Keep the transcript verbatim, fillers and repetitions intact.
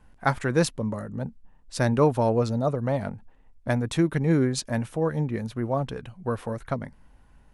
After this bombardment, Sandoval was another man, and the two canoes and four Indians we wanted were forthcoming.